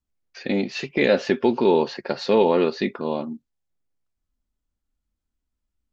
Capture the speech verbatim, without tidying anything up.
Sí, sí que hace poco se casó o algo así con,